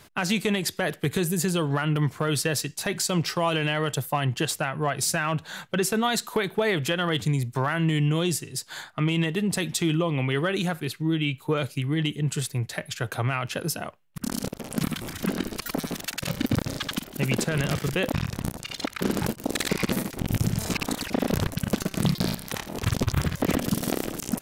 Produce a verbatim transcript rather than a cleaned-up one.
As you can expect, because this is a random process, it takes some trial and error to find just that right sound, but it's a nice quick way of generating these brand new noises. I mean, it didn't take too long and we already have this really quirky, really interesting texture come out. Check this out. Maybe turn it up a bit.